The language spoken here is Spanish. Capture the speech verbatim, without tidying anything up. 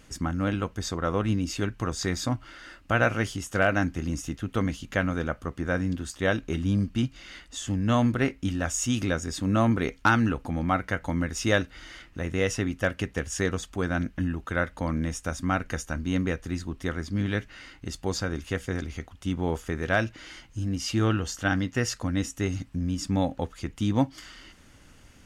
Manuel López Obrador inició el proceso para registrar ante el Instituto Mexicano de la Propiedad Industrial, el I N P I, su nombre y las siglas de su nombre, AMLO, como marca comercial. La idea es evitar que terceros puedan lucrar con estas marcas. También Beatriz Gutiérrez Müller, esposa del jefe del Ejecutivo Federal, inició los trámites con este mismo objetivo.